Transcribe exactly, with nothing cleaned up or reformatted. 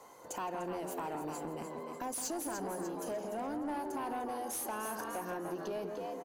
ترانه فرا میخونه. از چه زمانی تهران و ترانه سخت به همدیگه